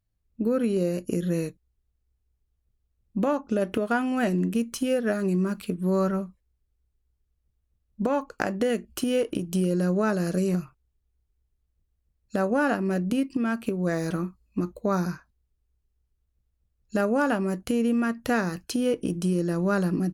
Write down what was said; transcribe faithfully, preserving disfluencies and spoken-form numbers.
gurye i rek. Bok latuke angwen gitye rangi ma kiburu. Bok adek tye i dye lawala aryo. Lawala madit ma kiwero makwar. Lawala matidi matar tye i dye lawala